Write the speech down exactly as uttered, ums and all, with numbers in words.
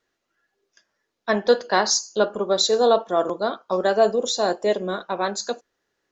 En tot cas, l'aprovació de la pròrroga haurà de dur-se a terme abans que finalitzi